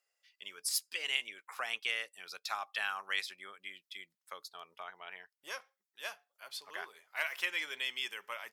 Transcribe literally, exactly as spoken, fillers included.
and you would spin it, and you would crank it, and it was a top-down racer. Do you, do you, do you folks know what I'm talking about here? Yeah, yeah, absolutely. Okay. I, I can't think of the name either, but I